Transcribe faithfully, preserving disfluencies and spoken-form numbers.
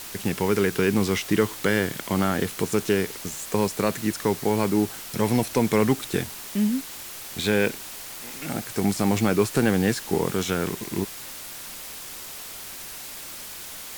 pekne povedali, je to jedno zo štyroch P. Ona je v podstate z toho strategického pohľadu rovno v tom produkte. Mm-hmm. Že k tomu sa možno aj dostaneme neskôr, že